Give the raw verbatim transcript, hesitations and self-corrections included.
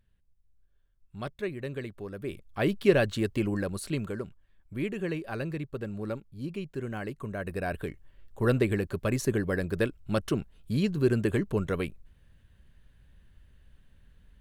மற்ற இடங்களைப் போலவே, ஐக்கிய இராச்சியத்தில் உள்ள முஸ்லிம்களும் வீடுகளை அலங்கரிப்பதன் மூலம் ஈகைத் திருநாளைக் கொண்டாடுகிறார்கள், குழந்தைகளுக்கு பரிசுகள் வழங்குதல் மற்றும் ஈத் விருந்துகள் போன்றவை.